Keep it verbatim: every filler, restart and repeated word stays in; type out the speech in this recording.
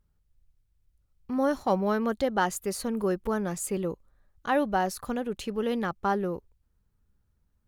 মই সময়মতে bus station গৈ পোৱা নাছিলো আৰু বাছখনত উঠিবলৈ নাপালোঁ।